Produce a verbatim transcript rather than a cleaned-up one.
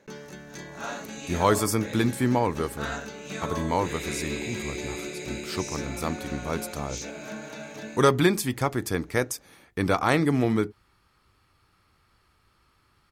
Die Häuser sind blind wie Maulwürfe, aber die Maulwürfe sehen gut heute Nacht im schuppernden, samtigen Waldtal. Oder blind wie Kapitän Cat in der eingemummelten